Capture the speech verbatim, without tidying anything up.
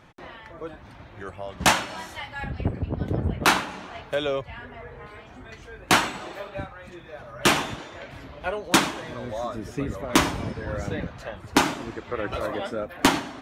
Put your hog. Hello. I don't want to stay in a lodge. There's a ceasefire there. We're staying in a tent. We could put our targets up.